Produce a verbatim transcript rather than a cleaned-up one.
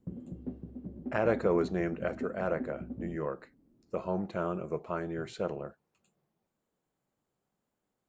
Attica was named after Attica, New York, the hometown of a pioneer settler.